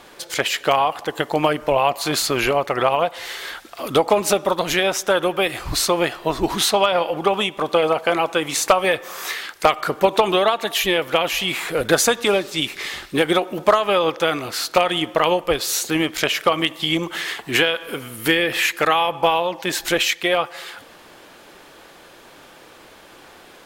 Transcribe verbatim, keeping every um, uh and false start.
v přeškách, tak jako mají Poláci, že a tak dále. Dokonce, protože je z té doby Husovy, Husového období, proto je také na té výstavě, tak potom dodatečně v dalších desetiletích někdo upravil ten starý pravopis s těmi přeškami tím, že vyškrábal ty spřešky a